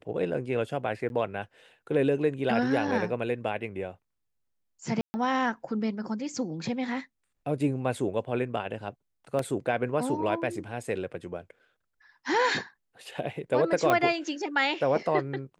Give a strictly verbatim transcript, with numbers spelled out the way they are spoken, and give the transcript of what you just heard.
ผมว่าเอ้ยจริงๆเราชอบบาสเกตบอลนะก็เลยเลิกเล่นกีฬาอ่ทุกอย่างเลยแล้วก็ามาเล่นบาสอย่างเดียวแสดงว่าคุณเบนเป็นคนที่สูงใช่ไหมคะเอาจริงมาสูงก็พอเล่นบาสนะครับก็สูงกลายเป็นว่าโอ้สูงร้อยแปดสิบห้าเซนเลยปัจจุบัน ฮะ ใช่แต่โอ้ยว่าแต่ก่อนผมมันช่วยได้จริงๆใช่ไหมแต่ว่าตอน